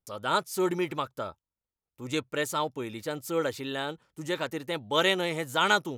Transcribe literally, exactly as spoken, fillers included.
सदांच चड मीठ मागता! तुजें प्रेसांव पयलींच्यान चड आशिल्ल्यान तुजेखातीर तें बरें न्हय हें जाणा तूं.